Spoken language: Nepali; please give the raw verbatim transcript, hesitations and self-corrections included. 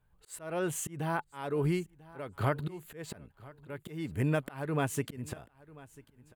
सरल सिधा आरोही र घट्दो फेसन र केही भिन्नताहरूमा सिकिन्छ।